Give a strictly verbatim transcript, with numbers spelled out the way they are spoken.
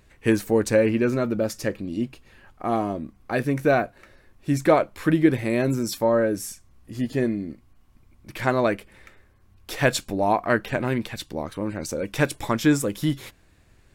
his forte. He doesn't have the best technique. Um, I think that he's got pretty good hands as far as he can kind of like catch block or not even catch blocks. What am I trying to say? Like catch punches. Like he